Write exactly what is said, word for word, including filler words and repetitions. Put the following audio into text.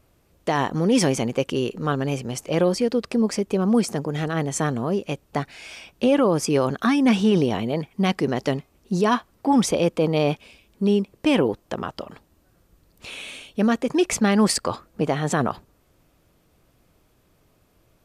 Tämä mun isoisäni teki maailman ensimmäiset eroosiotutkimukset ja mä muistan, kun hän aina sanoi, että eroosio on aina hiljainen, näkymätön ja kun se etenee, niin peruuttamaton. Ja mä ajattelin, että miksi mä en usko, mitä hän sanoi.